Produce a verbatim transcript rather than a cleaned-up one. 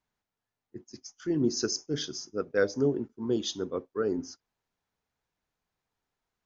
It's extremely suspicious that there's no information about brains.